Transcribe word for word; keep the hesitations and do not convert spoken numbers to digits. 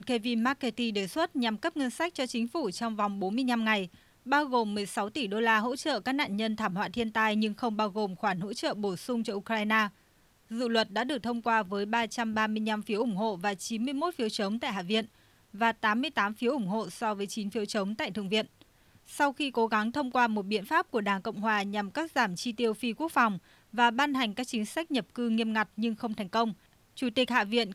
Kevin McCarthy đề xuất nhằm cấp ngân sách cho chính phủ trong vòng bốn mươi lăm ngày, bao gồm mười sáu tỷ đô la hỗ trợ các nạn nhân thảm họa thiên tai nhưng không bao gồm khoản hỗ trợ bổ sung cho Ukraine. Dự luật đã được thông qua với ba trăm ba mươi lăm phiếu ủng hộ và chín mươi mốt phiếu chống tại Hạ viện và tám mươi tám phiếu ủng hộ so với chín phiếu chống tại Thượng viện. Sau khi cố gắng thông qua một biện pháp của Đảng Cộng hòa nhằm cắt giảm chi tiêu phi quốc phòng và ban hành các chính sách nhập cư nghiêm ngặt nhưng không thành công, Chủ tịch Hạ viện